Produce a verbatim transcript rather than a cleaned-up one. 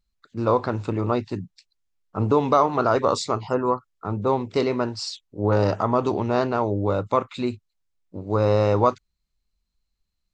اللي هو كان في اليونايتد. عندهم بقى هم لعيبة أصلا حلوة، عندهم تيليمانس وأمادو أونانا وباركلي ووات